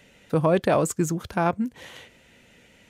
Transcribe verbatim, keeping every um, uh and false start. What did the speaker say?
für heute ausgesucht haben.